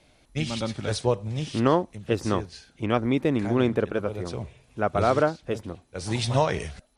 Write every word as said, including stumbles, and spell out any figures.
Nicht, das Wort nicht no es no, y no admite ninguna interpretación. La palabra es no. Das ist nicht neu.